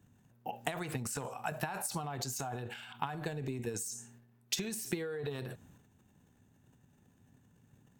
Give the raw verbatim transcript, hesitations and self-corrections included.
everything. So that's when I decided I'm going to be this two-spirited